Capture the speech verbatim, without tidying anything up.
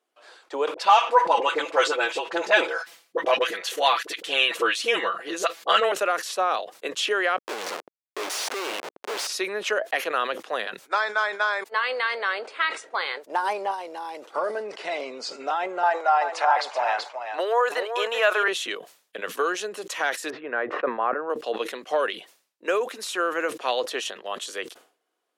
to a top Republican presidential contender. Republicans flocked to Kaine for his humor, his unorthodox style, and cheery optimism. They stayed their signature economic plan. nine nine nine. nine nine nine tax plan. nine nine nine. Herman Cain's nine nine nine tax plan. More than any other issue, an aversion to taxes unites the modern Republican Party. No conservative politician launches a